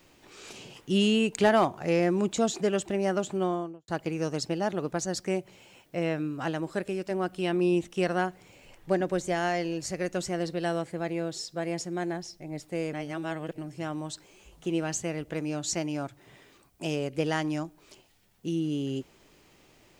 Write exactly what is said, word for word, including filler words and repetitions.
Y claro, eh, muchos de los premiados no nos ha querido desvelar. Lo que pasa es que eh, a la mujer que yo tengo aquí a mi izquierda, bueno, pues ya el secreto se ha desvelado hace varios, varias semanas. En este llamado anunciábamos quién iba a ser el premio senior eh, del año. Y